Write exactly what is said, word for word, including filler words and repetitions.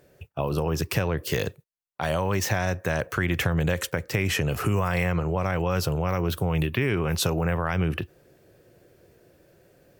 I was always a Keller kid. I always had that predetermined expectation of who I am and what I was and what I was going to do. And so whenever I moved to